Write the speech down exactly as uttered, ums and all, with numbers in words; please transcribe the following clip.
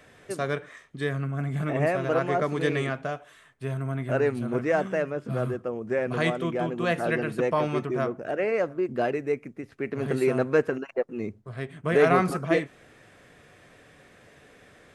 सागर, जय हनुमान ज्ञान गुण है सागर, आगे का मुझे ब्रह्मास्मि। नहीं आता। जय हनुमान ज्ञान अरे गुण सागर। मुझे आता है, मैं सुना हाँ देता हूँ। जय भाई, हनुमान तू तू ज्ञान तू गुण सागर, एक्सीलेटर से जय पाँव मत कपीति उठा। लोक। अरे अभी गाड़ी देख कितनी स्पीड में चल भाई रही है, साहब, नब्बे चल रही है अपनी। भाई भाई देख आराम से उसमें भाई।